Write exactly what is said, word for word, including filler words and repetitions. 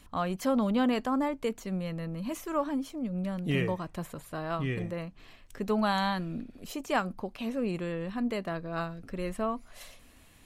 어, 이천오 년에 떠날 때쯤에는 횟수로 한 십육 년 된 것 예. 같았었어요. 예. 근데 그동안 쉬지 않고 계속 일을 한 데다가 그래서